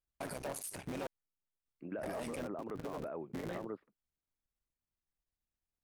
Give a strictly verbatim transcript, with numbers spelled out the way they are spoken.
حاجه هتعرف تستحملها؟ لا، يعني الامر كان الامر صعب قوي، الامر